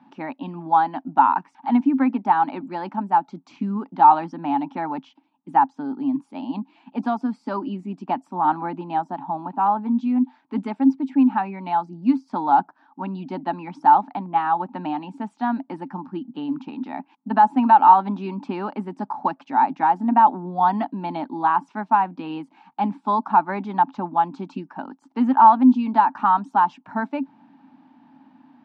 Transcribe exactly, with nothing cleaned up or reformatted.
manicure in one box. And if you break it down, it really comes out to two dollars a manicure, which is absolutely insane. It's also so easy to get salon-worthy nails at home with Olive and June. The difference between how your nails used to look when you did them yourself and now with the Mani system is a complete game changer. The best thing about Olive and June too is it's a quick dry. Dries in about one minute, lasts for five days, and full coverage in up to one to two coats. Visit olive and june dot com slash perfect